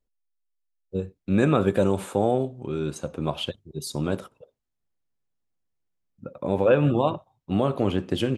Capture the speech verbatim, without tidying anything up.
Ouais. Même avec un enfant, euh, ça peut marcher, cent mètres. En vrai, moi, moi, quand j'étais jeune,